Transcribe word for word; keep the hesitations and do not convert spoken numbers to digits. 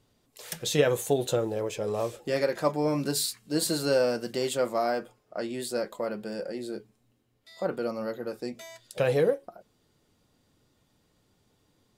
I see you have a full tone there, which I love. Yeah, I got a couple of them. This this is the the Deja Vibe. I use that quite a bit. I use it quite a bit on the record, I think. Can I hear it?